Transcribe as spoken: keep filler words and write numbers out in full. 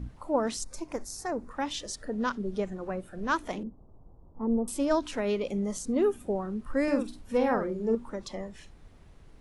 Of course, tickets so precious could not be given away for nothing, and the seal trade in this new form proved very lucrative.